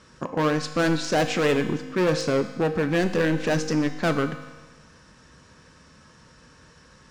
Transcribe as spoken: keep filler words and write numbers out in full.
or a sponge saturated with creosote will prevent their infesting the cupboard.